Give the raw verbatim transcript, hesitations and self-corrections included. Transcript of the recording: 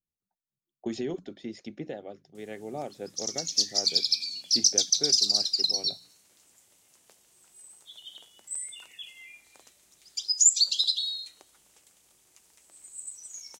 Kui see juhtub siiski pidevalt või regulaarselt orgasmi saades, siis peaks pöörduma arsti poole.